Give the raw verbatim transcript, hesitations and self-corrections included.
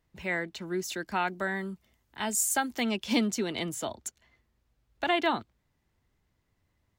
compared to Rooster Cogburn as something akin to an insult. But I don't.